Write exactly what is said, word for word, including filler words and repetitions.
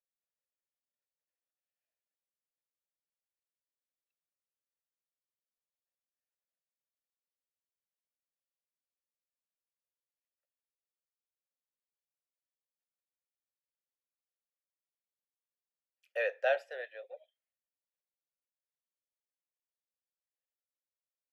Evet, ders de veriyorlar.